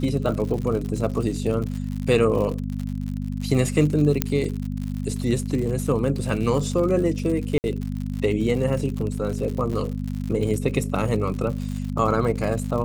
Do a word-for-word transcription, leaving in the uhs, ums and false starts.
quise tampoco ponerte esa posición, pero tienes que entender que estoy estudiando en este momento. O sea, no solo el hecho de que te vi en esa circunstancia cuando me dijiste que estabas en otra, ahora me cae esta